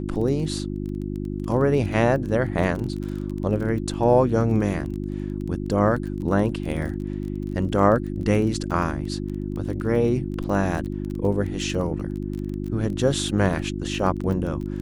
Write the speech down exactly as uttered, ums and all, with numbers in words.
Police already had their hands on a very tall young man with dark, lank hair and dark, dazed eyes with a gray plaid over his shoulder, who had just smashed the shop window